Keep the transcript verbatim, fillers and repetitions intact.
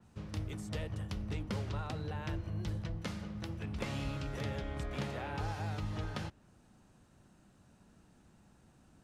Instead, they roam our land. The need